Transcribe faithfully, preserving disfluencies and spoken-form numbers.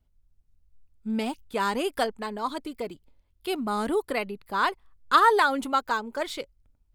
મેં ક્યારેય કલ્પના નહોતી કરી કે મારું ક્રેડિટ કાર્ડ આ લાઉન્જમાં કામ કરશે.